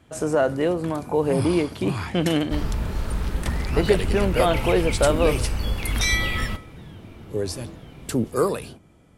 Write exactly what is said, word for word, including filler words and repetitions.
Graças a Deus, uma correria aqui. Deixa eu te perguntar uma coisa, tava... Or is that too early?